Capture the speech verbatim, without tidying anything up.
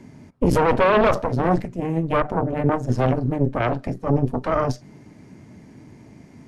y sobre todo las personas que tienen ya problemas de salud mental, que están enfocadas